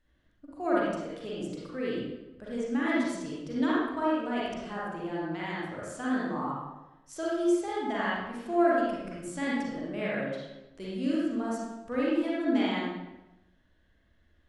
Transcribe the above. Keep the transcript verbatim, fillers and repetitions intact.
according to the king's decree, but his majesty did not quite like to have the young man for a son-in-law, so he said that, before he could consent to the marriage, the youth must bring him the man